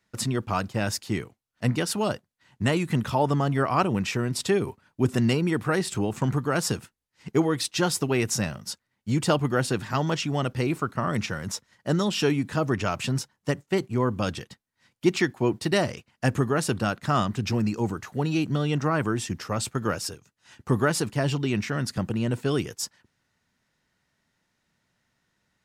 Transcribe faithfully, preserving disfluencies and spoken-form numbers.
That's in your podcast queue. And guess what? Now you can call them on your auto insurance too with the Name Your Price tool from Progressive. It works just the way it sounds. You tell Progressive how much you want to pay for car insurance, and they'll show you coverage options that fit your budget. Get your quote today at Progressive dot com to join the over twenty-eight million drivers who trust Progressive. Progressive Casualty Insurance Company and Affiliates.